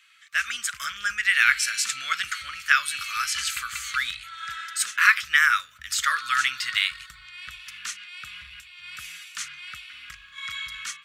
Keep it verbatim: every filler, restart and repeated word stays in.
That means unlimited access to more than twenty thousand classes for free. So act now and start learning today.